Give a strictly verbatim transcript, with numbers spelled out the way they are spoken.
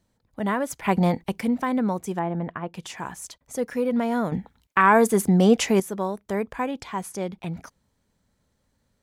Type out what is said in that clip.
When I was pregnant, I couldn't find a multivitamin I could trust, so I created my own. Ours is made traceable, third-party tested, and